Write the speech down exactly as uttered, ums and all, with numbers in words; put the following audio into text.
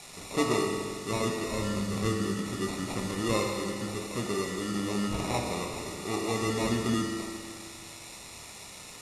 القدر يعني أن هذه كده في سمريات في القدر اللي لم يتحقق ولا ما يبني